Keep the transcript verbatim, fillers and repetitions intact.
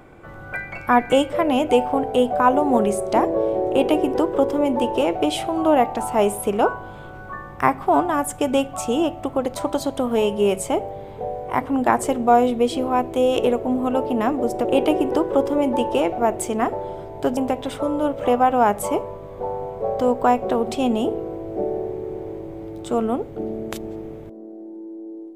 আর এইখানে দেখুন এই কালো মরিচটা, এটা কিন্তু প্রথমের দিকে বেশ সুন্দর একটা সাইজ ছিল, এখন আজকে দেখছি একটু করে ছোট ছোট হয়ে গিয়েছে। এখন গাছের বয়স বেশি হওয়াতে এরকম হলো কিনা বুঝতে, এটা কিন্তু প্রথমের দিকে পাচ্ছি না, তো কিন্তু একটা সুন্দর ফ্লেভারও আছে। তো কয়েকটা উঠিয়ে নেই, চলুন।